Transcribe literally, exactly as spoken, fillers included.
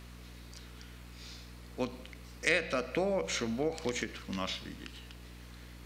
Вот это то, что Бог хочет у нас видеть.